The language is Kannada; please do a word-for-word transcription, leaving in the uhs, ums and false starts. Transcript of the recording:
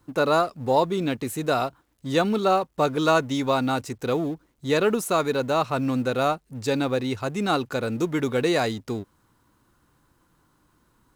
ನಂತರ ಬಾಬಿ ನಟಿಸಿದ ಯಮ್ಲಾ ಪಗ್ಲಾ ದೀವಾನಾ ಚಿತ್ರವು ಎರಡು ಸಾವಿರದ ಹನ್ನೊಂದರ ಜನವರಿ ಹದಿನಾಲ್ಕರಂದು ಬಿಡುಗಡೆಯಾಯಿತು.